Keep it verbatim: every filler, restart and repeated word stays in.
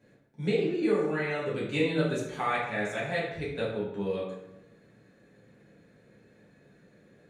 Maybe around the beginning of this podcast, I had picked up a book